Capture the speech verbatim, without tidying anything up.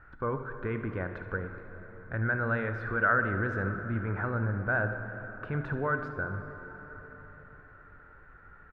Spoke, day began to break, and Menelaus, who had already risen, leaving Helen in bed, came towards them.